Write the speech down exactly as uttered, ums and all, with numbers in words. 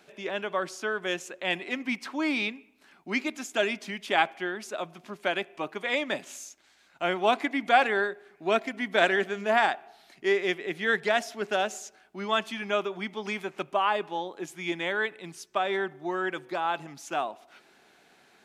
at the end of our service, and in between, we get to study two chapters of the prophetic book of Amos. I mean, what could be better? What could be better than that? If, if you're a guest with us, we want you to know that we believe that the Bible is the inerrant, inspired word of God himself.